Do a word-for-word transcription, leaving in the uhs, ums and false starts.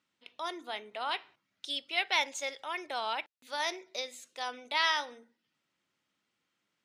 on one dot. Keep your pencil on dot. one is come down.